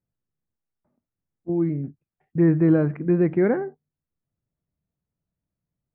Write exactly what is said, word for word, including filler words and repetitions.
Uy, ¿desde las, desde qué hora?